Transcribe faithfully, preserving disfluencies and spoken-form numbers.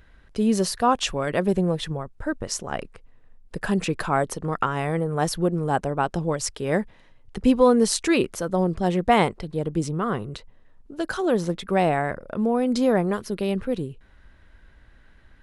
To use a Scotch word, everything looked more purpose-like. The country carts had more iron and less wooden leather about the horse gear. The people in the streets, although in pleasure bent, had yet a busy mind. The colours looked grayer, more endearing, not so gay and pretty.